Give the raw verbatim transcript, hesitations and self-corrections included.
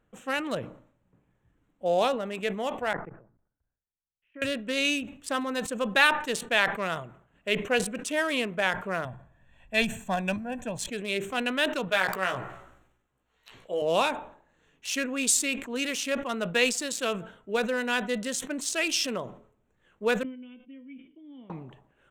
friendly? Or, let me get more practical. Should it be someone that's of a Baptist background, a Presbyterian background, a fundamental, excuse me, a fundamental background? Or should we seek leadership on the basis of whether or not they're dispensational, whether or not they're reformed,